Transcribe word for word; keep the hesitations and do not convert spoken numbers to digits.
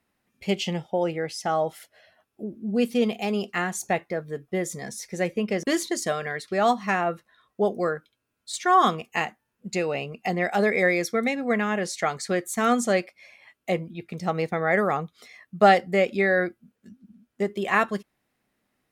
pigeonhole yourself within any aspect of the business. Because I think as business owners, we all have what we're strong at doing, and there are other areas where maybe we're not as strong. So it sounds like, and you can tell me if I'm right or wrong, but that you're that the application